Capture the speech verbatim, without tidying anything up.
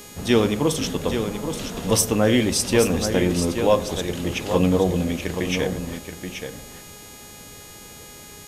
Дело не просто что-то, дело не просто что-то. Восстановили стены, восстановили старинную стены, кладку с кирпич, пронумерованными кирпичами. кирпичами.